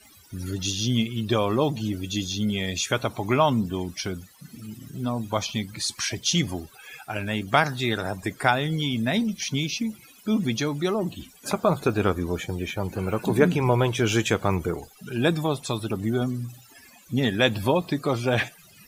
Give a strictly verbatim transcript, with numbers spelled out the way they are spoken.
w dziedzinie ideologii, w dziedzinie światopoglądu, czy no właśnie sprzeciwu, ale najbardziej radykalni i najliczniejsi był Wydział Biologii. Co pan wtedy robił w osiemdziesiątym roku? W jakim momencie życia pan był? Ledwo co zrobiłem, nie ledwo, tylko że